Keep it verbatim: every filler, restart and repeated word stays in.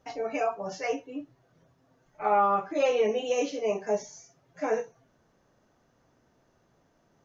national health or safety, uh, creating a mediation and cons con